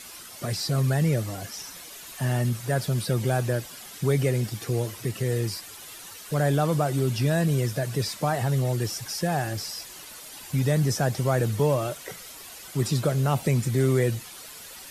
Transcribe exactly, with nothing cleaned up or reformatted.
by so many of us. And that's why I'm so glad that we're getting to talk, because what I love about your journey is that despite having all this success, you then decide to write a book which has got nothing to do with